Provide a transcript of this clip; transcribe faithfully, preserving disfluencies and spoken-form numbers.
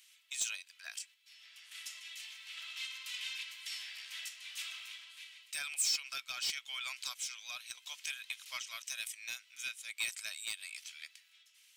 icra ediblər. Təlim uçuşunda qarşıya qoyulan tapşırıqlar helikopter ekipajları tərəfindən müvəffəqiyyətlə yerinə yetirilib.